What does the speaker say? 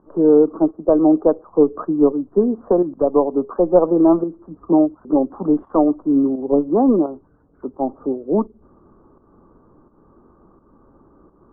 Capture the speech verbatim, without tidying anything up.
Euh, principalement quatre priorités. Celle d'abord de préserver l'investissement dans tous les champs qui nous reviennent. Je pense aux routes,